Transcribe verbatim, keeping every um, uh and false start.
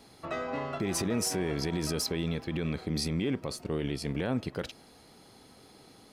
Переселенцы взялись за освоение отведенных им земель, построили землянки, корчи.